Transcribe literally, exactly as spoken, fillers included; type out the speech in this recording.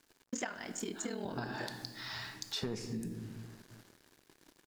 想来接见我们的。确实，